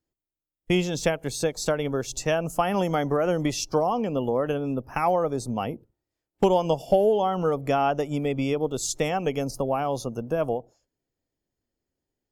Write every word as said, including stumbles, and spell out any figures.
Ephesians chapter six, starting in verse ten, "Finally, my brethren, be strong in the Lord and in the power of His might. Put on the whole armor of God, that ye may be able to stand against the wiles of the devil.